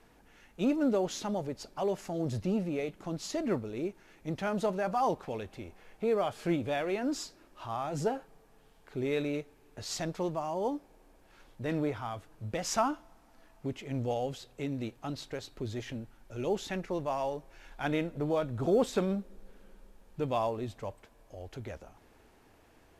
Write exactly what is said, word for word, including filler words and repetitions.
even though some of its allophones deviate considerably in terms of their vowel quality. Here are three variants. Hase, clearly a central vowel. Then we have Besser, which involves in the unstressed position a low central vowel, and in the word großem the vowel is dropped altogether.